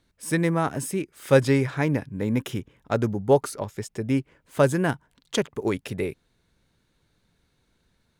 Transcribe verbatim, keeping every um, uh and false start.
Cinema ꯑꯁꯤ ꯐꯖꯩ ꯍꯥꯏꯅ ꯅꯩꯅꯈꯤ ꯑꯗꯨꯕꯨ ꯕꯣꯛꯁ ꯑꯣꯐꯤꯁꯇꯗꯤ ꯐꯖꯅ ꯆꯠꯄ ꯑꯣꯏꯈꯤꯗꯦ꯫